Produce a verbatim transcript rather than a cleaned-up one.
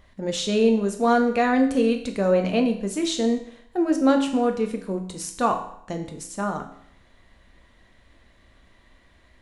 The machine was one guaranteed to go in any position and was much more difficult to stop than to start.